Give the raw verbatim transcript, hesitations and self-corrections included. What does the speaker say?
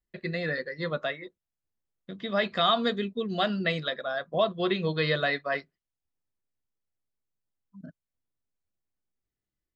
कि नहीं रहेगा ये बताइए। क्योंकि भाई काम में बिल्कुल मन नहीं लग रहा है, बहुत बोरिंग हो गई है लाइफ भाई।